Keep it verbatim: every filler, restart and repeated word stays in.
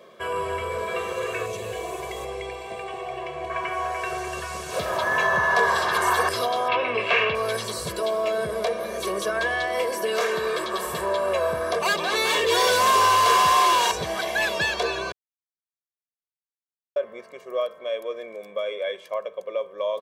बीस की शुरुआत में I was in Mumbai. I shot a couple of vlogs.